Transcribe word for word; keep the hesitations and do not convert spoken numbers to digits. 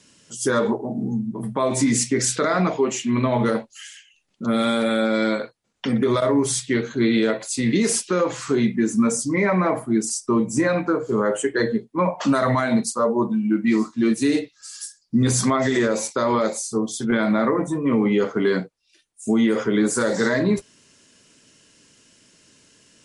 в балтийских странах очень много э, белорусских и активистов, и бизнесменов, и студентов, и вообще каких-то ну, нормальных, свободолюбивых людей не смогли оставаться у себя на родине, уехали, уехали за границу.